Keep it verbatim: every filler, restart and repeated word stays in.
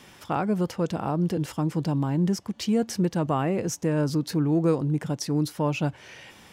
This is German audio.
Frage wird heute Abend in Frankfurt am Main diskutiert. Mit dabei ist der Soziologe und Migrationsforscher